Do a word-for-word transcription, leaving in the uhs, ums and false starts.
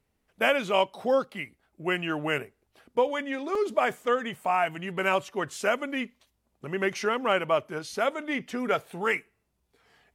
That is all quirky when you're winning. But when you lose by thirty-five and you've been outscored seventy, let me make sure I'm right about this, seventy-two to three,